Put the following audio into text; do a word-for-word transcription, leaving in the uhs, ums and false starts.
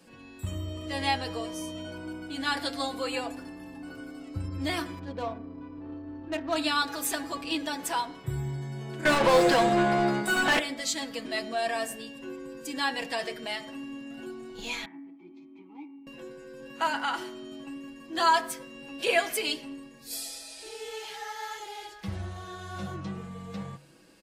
Tenemėgos, į nartatlon vojok. Ne, dodom. Mert mondja Uncle Sam, hogy indancam. Próbáltam. A rendesentként megmarazni. Ti nem érteltek meg. Yeah. Ah, ah. Not guilty.